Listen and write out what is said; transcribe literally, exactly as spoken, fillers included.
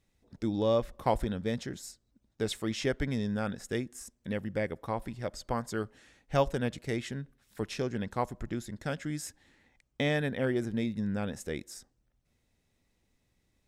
through Love Coffee and Adventures. There's free shipping in the United States, and every bag of coffee helps sponsor health and education for children in coffee-producing countries and in areas of need in the United States.